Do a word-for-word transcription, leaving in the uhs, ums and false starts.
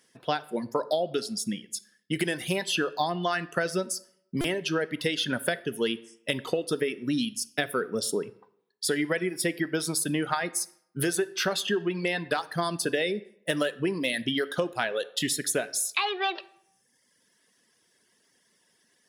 platform for all business needs. You can enhance your online presence, manage your reputation effectively, and cultivate leads effortlessly. So are you ready to take your business to new heights? Visit trust your wingman dot com today and let Wingman be your co-pilot to success.